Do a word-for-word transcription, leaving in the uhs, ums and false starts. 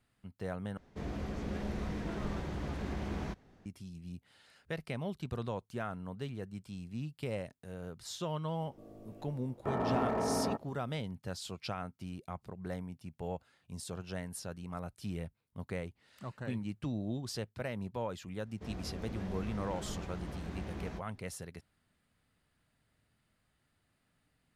almeno additivi, perché molti prodotti hanno degli additivi che eh, sono comunque già sicuramente associati a problemi tipo insorgenza di malattie, ok? Okay. Quindi tu, se premi poi sugli additivi, se vedi un bollino rosso su additivi, perché può anche essere che